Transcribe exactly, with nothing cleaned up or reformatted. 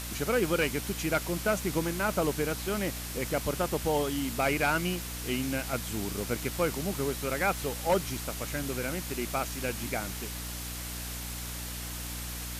Dice, però io vorrei che tu ci raccontassi com'è nata l'operazione eh, che ha portato poi Bairami in azzurro, perché poi comunque questo ragazzo oggi sta facendo veramente dei passi da gigante.